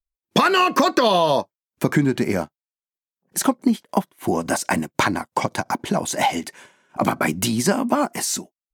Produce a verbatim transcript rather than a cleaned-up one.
»Panna Cotta«, verkündete er. Es kommt nicht oft vor, dass eine Panna Cotta Applaus erhält, aber bei dieser war es so.